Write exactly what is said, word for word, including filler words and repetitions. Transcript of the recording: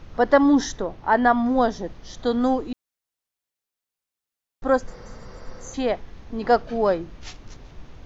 потому что она может, что ну и просто вообще никакой.